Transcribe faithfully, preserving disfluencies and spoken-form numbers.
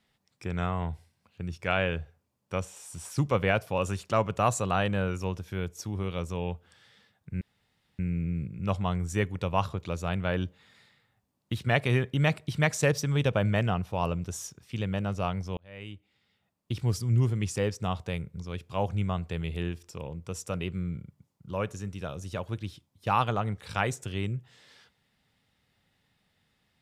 Genau, finde ich geil. Das ist super wertvoll. Also, ich glaube, das alleine sollte für Zuhörer so 'n noch mal 'n sehr guter Wachrüttler sein, weil ich merke ich merke ich merke es selbst immer wieder bei Männern vor allem, dass viele Männer sagen so: „Hey, ich muss nur für mich selbst nachdenken, so, ich brauche niemanden, der mir hilft“, so. Und dass dann eben Leute sind, die da sich auch wirklich jahrelang im Kreis drehen